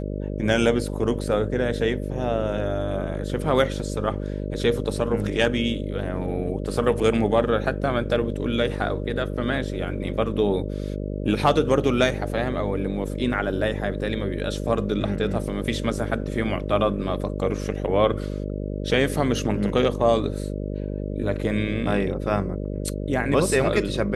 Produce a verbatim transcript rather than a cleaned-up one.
ان انا لابس كروكس او كده، شايفها شايفها وحشه الصراحه. شايفه تصرف مم. غبي وتصرف غير مبرر. حتى ما انت لو بتقول لائحه او كده فماشي يعني، برضو اللي حاطط برضو اللائحه فاهم، او اللي موافقين على اللائحه بالتالي ما بيبقاش فرد اللي حاططها، مم. فما فيش مثلا حد فيهم معترض، ما فكروش في الحوار. شايفها مش مم. منطقيه خالص. لكن ايوه فاهمك. يعني بص، بص هي ممكن هقول تشبه